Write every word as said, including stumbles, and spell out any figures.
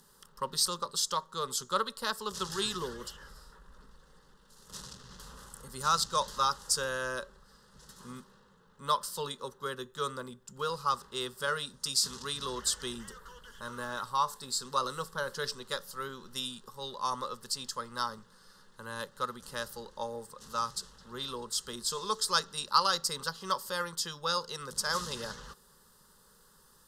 Probably still got the stock gun, so got to be careful of the reload. If he has got that uh, n not fully upgraded gun, then he will have a very decent reload speed and uh, half decent, well, enough penetration to get through the hull armour of the T twenty-nine. And uh, got to be careful of that reload speed. So it looks like the Allied team's actually not faring too well in the town here.